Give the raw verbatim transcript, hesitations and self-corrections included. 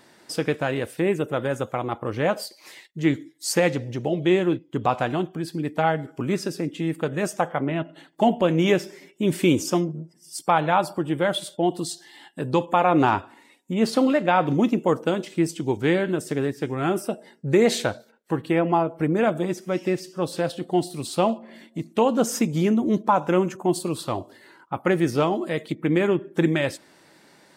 A Secretaria fez, através da Paraná Projetos, de sede de bombeiro, de batalhão de polícia militar, de polícia científica, destacamento, companhias, enfim, são espalhados por diversos pontos do Paraná. E isso é um legado muito importante que este governo, a Secretaria de Segurança, deixa, porque é uma primeira vez que vai ter esse processo de construção e todas seguindo um padrão de construção. A previsão é que primeiro trimestre